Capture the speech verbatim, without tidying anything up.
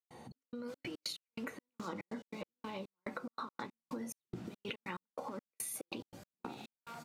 The movie Strength and Honor, written by Mark Mahan, was made around Cork City.